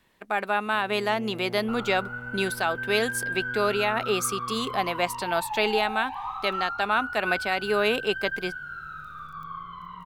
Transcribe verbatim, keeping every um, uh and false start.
પાડવામાં આવેલા નિવેદન મુજબ new south Wales, Victoria, ACT અને વેસ્ટર્ન ઓસ્ટ્રેલિયામાં તેમના તમામ કર્મચારીઓએ એકત્રીસ